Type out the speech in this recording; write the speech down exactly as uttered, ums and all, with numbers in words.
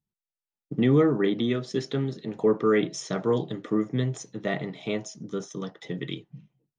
Newer radio systems incorporate several improvements that enhance the selectivity.